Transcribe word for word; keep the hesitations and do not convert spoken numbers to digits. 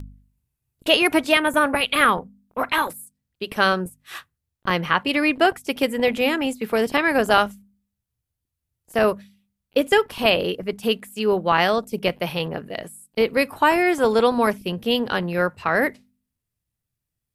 "Get your pajamas on right now, or else," becomes, "I'm happy to read books to kids in their jammies before the timer goes off." So it's okay if it takes you a while to get the hang of this. It requires a little more thinking on your part.